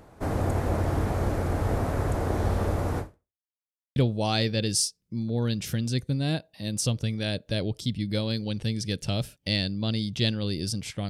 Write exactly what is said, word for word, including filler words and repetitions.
A why that is more intrinsic than that, and something that that will keep you going when things get tough, and money generally isn't strong